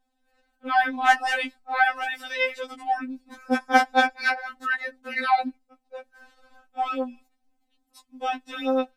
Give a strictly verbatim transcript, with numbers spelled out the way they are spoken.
I'm ready. I'm ready for the age of the morning. I'm ready to bring it on. Um, but, uh,